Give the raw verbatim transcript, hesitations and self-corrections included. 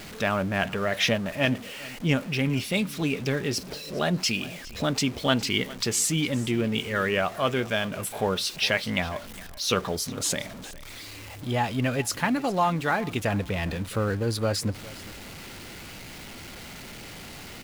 down in that direction. And, you know, Jamie, thankfully there is plenty, plenty, plenty to see and do in the area other than, of course, checking out Circles in the Sand. Yeah, you know, it's kind of a long drive to get down to Bandon for those of us in the